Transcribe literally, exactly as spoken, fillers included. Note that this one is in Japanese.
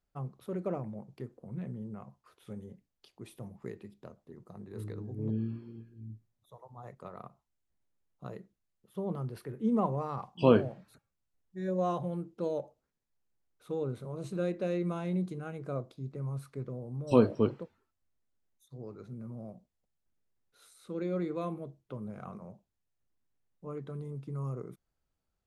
あ、それからはもう結構ね、みんな普通に聞く人も増えてきたっていう感じでうすけど、僕もん。その前から、はい、そうなんですけど、今ははい。もう、それは本当、そうですね、私大体毎日何か聞いてますけど、はい。はい。もうほとんどそうですね、もう、それよりはもっとね、あの、割と人気のある